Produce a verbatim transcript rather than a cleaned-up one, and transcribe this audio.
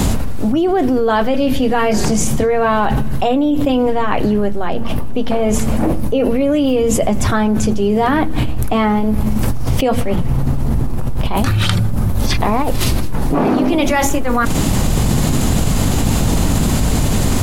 We would love it if you guys just threw out anything that you would like, because it really is a time to do that, and feel free. Okay? All right. You can address either one.